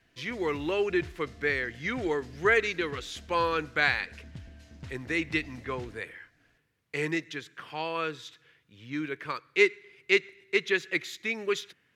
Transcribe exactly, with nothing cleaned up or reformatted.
You were loaded for bear. You were ready to respond back, and they didn't go there. And it just caused you to come. It, it, it just extinguished